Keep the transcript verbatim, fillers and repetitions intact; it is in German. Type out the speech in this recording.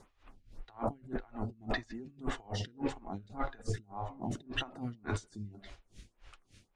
Dabei wird eine romantisierende Vorstellung vom Alltag der Sklaven auf den Plantagen inszeniert.